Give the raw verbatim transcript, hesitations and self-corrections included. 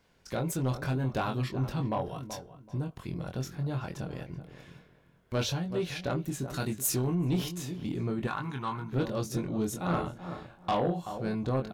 Das Ganze noch kalendarisch untermauert. Na prima, das kann ja heiter werden. Wahrscheinlich stammt diese Tradition nicht, wie immer wieder angenommen wird, aus den U S A, auch wenn dort